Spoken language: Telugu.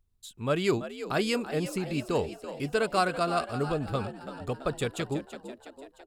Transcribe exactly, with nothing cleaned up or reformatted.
మరియు ఐఎంఎన్సిటీతో ఇతర కారకాల అనుబంధం గొప్ప చర్చకు